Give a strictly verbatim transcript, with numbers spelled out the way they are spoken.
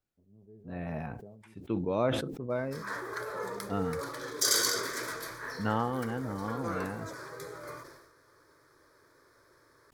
É, se tu gosta, tu vai. Ah, não, né? Não, é.